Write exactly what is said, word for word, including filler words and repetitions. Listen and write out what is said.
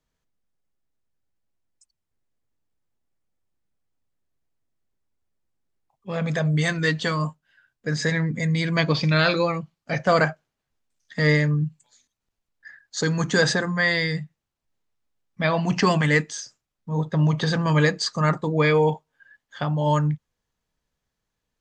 O a mí también, de hecho, pensé en, en irme a cocinar algo a esta hora. Eh, Soy mucho de hacerme, me hago muchos omelets. Me gusta mucho hacerme omelets con harto huevo, jamón.